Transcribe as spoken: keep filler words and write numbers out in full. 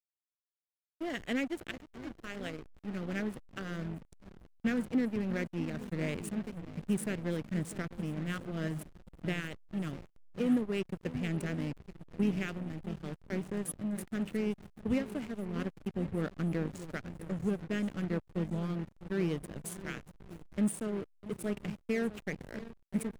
Yeah, and I just I just want to highlight, you know, when I was um, when I was interviewing Reggie yesterday, something he said really kind of struck me, and that was that, you know, in the wake of the pandemic, we have a mental health crisis in this country. But we also have a lot of people who are under stress or who have been under prolonged periods of stress. And so it's like a hair trigger. And so